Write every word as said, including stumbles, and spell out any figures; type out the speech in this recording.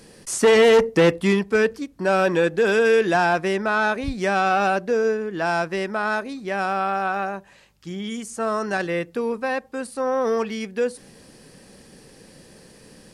C'était une petite nonne de l'Ave Maria, de l'Ave Maria, qui s'en allait au Vêpres son livre de...